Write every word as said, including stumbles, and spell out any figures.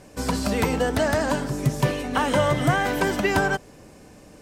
I hope life is beautiful.